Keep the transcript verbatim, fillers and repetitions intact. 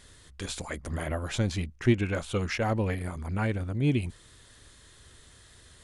disliked the man ever since he treated us so shabbily on the night of the meeting.